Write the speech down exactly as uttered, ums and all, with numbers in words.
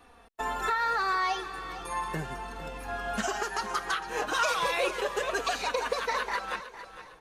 Hi. Hi.